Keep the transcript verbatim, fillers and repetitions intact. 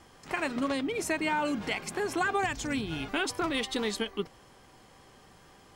Karet v novém miniseriálu Dexter's Laboratory. A stále ještě nejsme u